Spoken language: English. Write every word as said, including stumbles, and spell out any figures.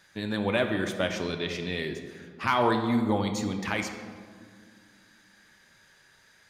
And then whatever your special edition is, how are you going to entice